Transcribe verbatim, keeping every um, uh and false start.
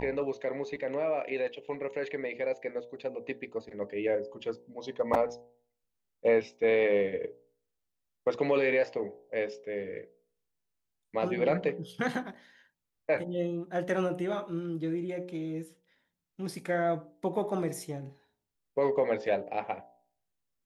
queriendo buscar música nueva, y de hecho fue un refresh que me dijeras que no escuchas lo típico, sino que ya escuchas música más, este, pues, ¿cómo le dirías tú? Este, más vibrante. En alternativa, mm, yo diría que es música poco comercial. Poco comercial, ajá.